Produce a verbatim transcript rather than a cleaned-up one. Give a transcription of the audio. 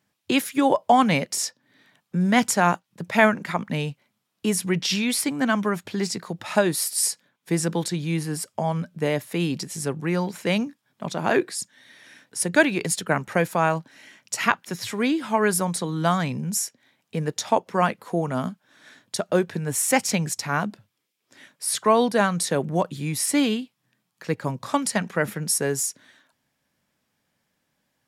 if you're on it, Meta, the parent company, is reducing the number of political posts visible to users on their feed. This is a real thing, not a hoax. So go to your Instagram profile, tap the three horizontal lines in the top right corner to open the Settings tab, scroll down to What You See, click on Content Preferences,